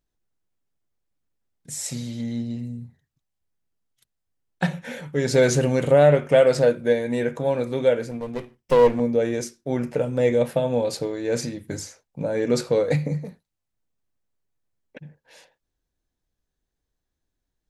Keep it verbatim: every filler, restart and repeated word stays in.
Sí. Oye, eso debe ser muy raro, claro, o sea, deben ir como a unos lugares en donde todo el mundo ahí es ultra mega famoso y así, pues nadie los jode.